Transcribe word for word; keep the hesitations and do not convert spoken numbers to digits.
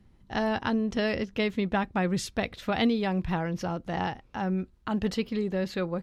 Uh, and uh, it gave me back my respect for any young parents out there, um, and particularly those who are working